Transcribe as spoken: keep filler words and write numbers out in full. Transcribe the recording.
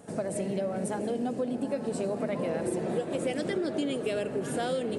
Para seguir avanzando en una política que llegó para quedarse. Los que se anotan no tienen que haber cursado ni